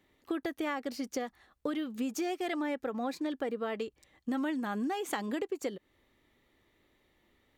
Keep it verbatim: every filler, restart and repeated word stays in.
കൂട്ടത്തെ ആകർഷിച്ച ഒരു വിജയകരമായ പ്രൊമോഷണൽ പരിപാടി നമ്മൾ നന്നായി സംഘടിപ്പിച്ചല്ലോ.